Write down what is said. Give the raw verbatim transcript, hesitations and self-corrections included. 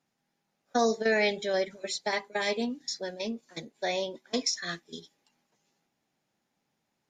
Culver enjoyed horseback riding, swimming, and playing ice hockey.